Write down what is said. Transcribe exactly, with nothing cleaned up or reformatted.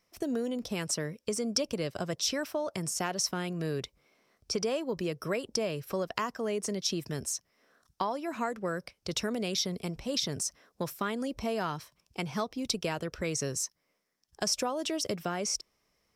The moon in Cancer is indicative of a cheerful and satisfying mood. Today will be a great day full of accolades and achievements. All your hard work, determination, and patience will finally pay off and help you to gather praises. Astrologers advise